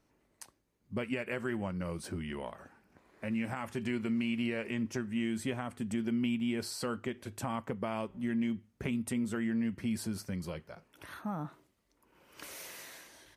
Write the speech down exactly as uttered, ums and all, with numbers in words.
But yet everyone knows who you are. And you have to do the media interviews. You have to do the media circuit to talk about your new paintings or your new pieces, things like that. Huh.